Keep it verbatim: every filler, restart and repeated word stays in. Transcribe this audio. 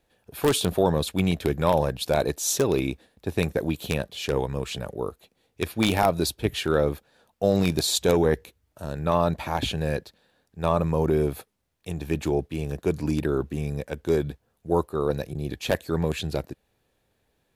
First and foremost, we need to acknowledge that it's silly to think that we can't show emotion at work. If we have this picture of only the stoic, uh, non-passionate, non-emotive individual being a good leader, being a good worker, and that you need to check your emotions at the